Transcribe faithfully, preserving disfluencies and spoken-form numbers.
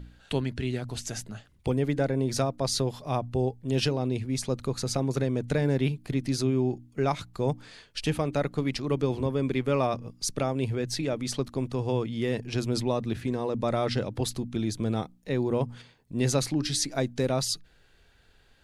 To mi príde ako scestné. Po nevydarených zápasoch a po neželaných výsledkoch sa samozrejme tréneri kritizujú ľahko. Štefan Tarkovič urobil v novembri veľa správnych vecí a výsledkom toho je, že sme zvládli finále baráže a postúpili sme na Euro. Nezaslúži si aj teraz